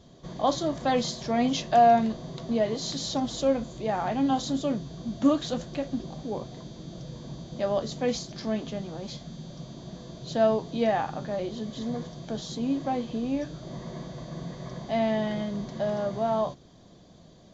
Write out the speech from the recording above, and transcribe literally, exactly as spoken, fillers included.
Also very strange. Um, yeah, this is some sort of, yeah, I don't know, some sort of books of Captain Qwark. Yeah, well, it's very strange anyways. So, yeah, okay, so just let's proceed right here. And, uh, well...